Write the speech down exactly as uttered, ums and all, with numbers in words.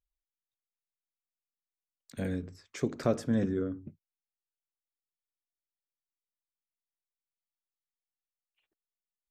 Evet, çok tatmin ediyor.